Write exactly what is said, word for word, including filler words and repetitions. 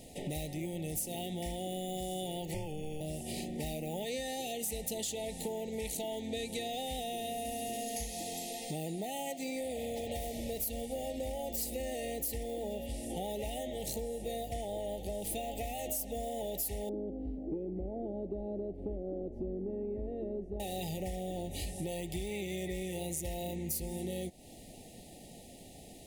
مدیون سماقا. برای عرض تشکر میخوام بگم من مدیونم به تو و لطف تو، حالم خوبه آقا فقط با تو. به مادرت فاطمه زهرا نگیری ازم تو